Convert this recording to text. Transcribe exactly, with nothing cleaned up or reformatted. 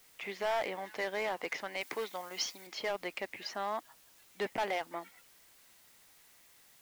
Tusa est enterré avec son épouse dans le cimetière des Capucins de Palerme.